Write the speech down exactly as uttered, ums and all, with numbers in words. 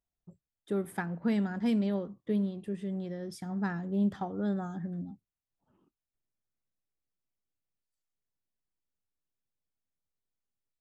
就是反馈吗？他也没有对你就是你的想法给你讨论啊什么的。